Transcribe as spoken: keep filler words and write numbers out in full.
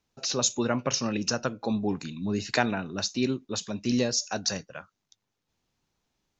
les podran personalitzar tant com vulguin, modificant-ne l'estil, les plantilles, etcètera.